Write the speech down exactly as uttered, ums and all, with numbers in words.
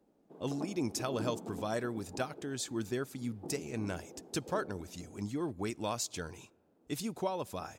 A leading telehealth provider with doctors who are there for you day and night to partner with you in your weight loss journey. If you qualify,